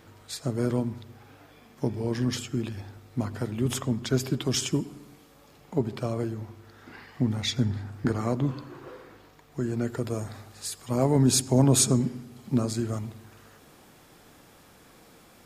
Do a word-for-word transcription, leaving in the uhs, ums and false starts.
sa verom, pobožnošću ili makar ljudskom čestitošću obitavaju u našem gradu, koji je nekada s pravom i s ponosom nazivan